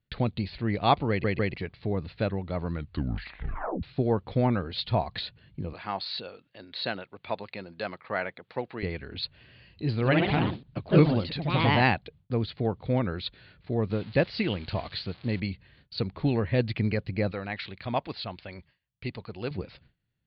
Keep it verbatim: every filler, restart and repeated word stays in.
twenty-three operating budget for the federal government. Four Corners talks, you know, the House uh, and Senate Republican and Democratic appropriators. Is there any kind of equivalent to that, those four corners, for the debt ceiling talks, that maybe some cooler heads can get together and actually come up with something people could live with?